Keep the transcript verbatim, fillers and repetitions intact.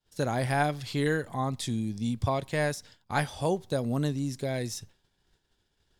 that I have here onto the podcast. I hope that one of these guys